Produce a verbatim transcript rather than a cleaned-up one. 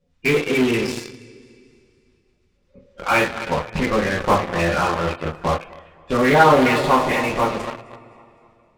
It is. I well, people are gonna fuck man. I don't really give a fuck. The reality is, talk to any fucking